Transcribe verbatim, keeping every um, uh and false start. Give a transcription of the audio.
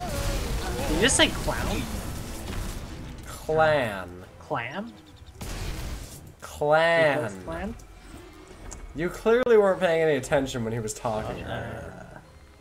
Did you just say clown? Clan. Clam? Clan. Clan? You clearly weren't paying any attention when he was talking. Uh,